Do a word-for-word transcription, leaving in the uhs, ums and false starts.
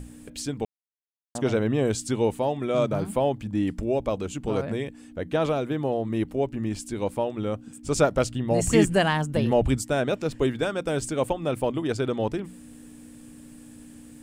la piscine pour parce que j'avais mis un styrofoam là, mm-hmm. dans le fond puis des poids par-dessus pour ah, le tenir. Ouais. Fait que quand j'ai enlevé mon, mes poids puis mes styrofoams, là, ça, ça parce qu'ils m'ont pris, ils m'ont pris du temps à mettre. Là, c'est pas évident de mettre un styrofoam dans le fond de l'eau, ils essaient de monter.